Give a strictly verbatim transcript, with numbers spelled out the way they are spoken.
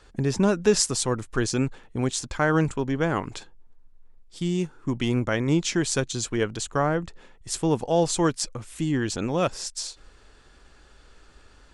And is not this the sort of prison in which the tyrant will be bound? He who, being by nature such as we have described, is full of all sorts of fears and lusts,